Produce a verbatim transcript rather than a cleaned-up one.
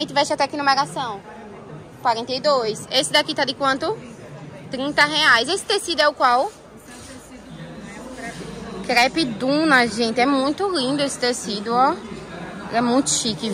A gente veste até aqui numeração. quarenta e dois. Esse daqui tá de quanto? trinta reais. Esse tecido é o qual? Esse é o tecido crepe. Crepe Duna, gente. É muito lindo esse tecido, ó. É muito chique.